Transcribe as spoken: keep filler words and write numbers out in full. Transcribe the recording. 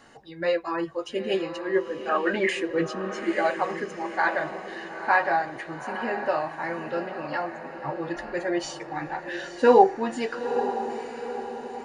你妹完了以后天天研究日本的历史和经济，然后他们是怎么发展的，发展成今天的繁荣的那种样子，然后我就特别特别喜欢他，所以我估计可能